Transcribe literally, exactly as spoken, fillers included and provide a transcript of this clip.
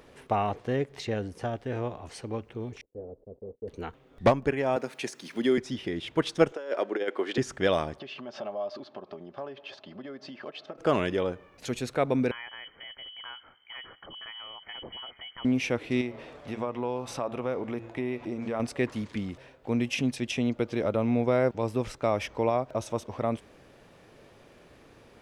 v pátek třicátého třetího a v sobotu čtyřicátého května. Bumperiáda v Českých Budějovicích je již po čtvrté a bude jako vždy skvělá. Těšíme se na vás u sportovní haly v Českých Budějovicích od čtvrtka na neděle. Středočeská bumperiáda. Šachy, divadlo, sádrové odlitky, indiánské týpí, kondiční cvičení Petry Adamové, Vazdovská škola a svaz ochránců.